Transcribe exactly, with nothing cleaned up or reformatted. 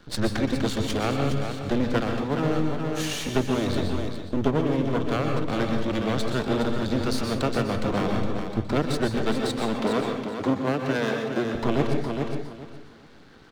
de critica socială, de literatură și de poezie. Un domeniu important al editurii noastre îl reprezintă sănătatea naturală, cu cărți de diversi autori, grupate în colecții